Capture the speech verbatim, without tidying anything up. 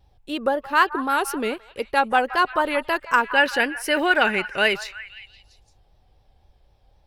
ई बरखाक मासमे एकटा बड़का पर्यटक आकर्षण सेहो रहैत अछि।